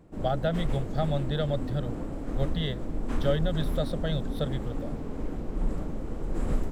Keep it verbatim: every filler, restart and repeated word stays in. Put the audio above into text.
ବାଦାମୀ ଗୁମ୍ଫା ମନ୍ଦିର ମଧ୍ୟରୁ ଗୋଟିଏ ଜୈନ ବିଶ୍ୱାସ ପାଇଁ ଉତ୍ସର୍ଗୀକୃତ।